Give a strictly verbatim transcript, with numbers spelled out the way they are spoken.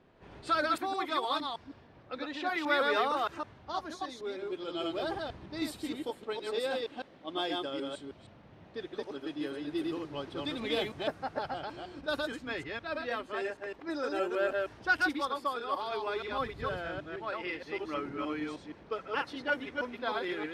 So before we go on, I'm going to show you where we are. Obviously we're in the middle of nowhere. These two footprints here, I made those. Did a couple of videos, you did it right, John. Didn't we go? That's just me, yeah? Nobody else here. Middle of nowhere. It's actually by the side of the highway. You might, uh, you might hear some road noise, but actually nobody comes down here.